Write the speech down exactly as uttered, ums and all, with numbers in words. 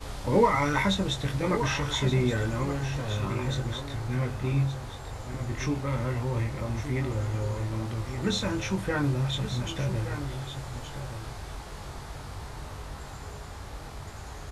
وهو على حسب استخدامك الشخصي ليه، يعني هو على حسب استخدامك ليه بتشوف بقى هل هو هيبقى مفيد ولا ولا مضر. لسه هنشوف يعني اللي هيحصل في المستقبل يعني.